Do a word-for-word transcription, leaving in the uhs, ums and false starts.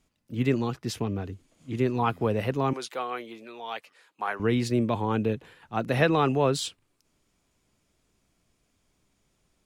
you didn't like this one, Matty. You didn't like where the headline was going. You didn't like my reasoning behind it. Uh, the headline was,